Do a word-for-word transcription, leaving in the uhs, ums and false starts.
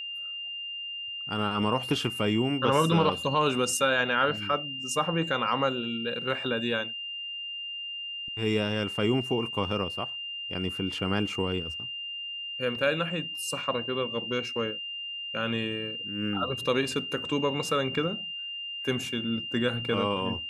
انا ما روحتش الفيوم انا بس. برضو ما رحتهاش، بس يعني عارف حد صاحبي كان عمل الرحلة دي يعني. هي هي الفيوم فوق القاهرة صح؟ يعني في الشمال شوية صح؟ هي متهيألي ناحية الصحراء كده الغربية شوية يعني. امم. عارف طريق ستة أكتوبر مثلا كده، تمشي الاتجاه اه كده. اه.